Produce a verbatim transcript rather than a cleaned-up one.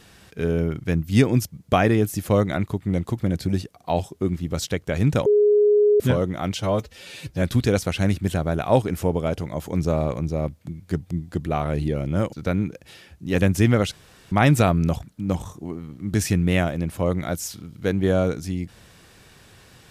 äh, wenn wir uns beide jetzt die Folgen angucken, dann gucken wir natürlich auch irgendwie, was steckt dahinter. Folgen ja. anschaut, dann tut er das wahrscheinlich mittlerweile auch in Vorbereitung auf unser, unser Ge- Geblare hier. Ne? Dann, ja, dann sehen wir wahrscheinlich gemeinsam noch, noch ein bisschen mehr in den Folgen, als wenn wir sie